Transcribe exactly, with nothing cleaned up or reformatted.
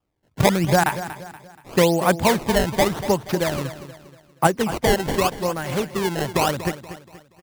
coming back. So I posted on Facebook today. I think Stanley Shrapnel, and I hate doing that, but I picked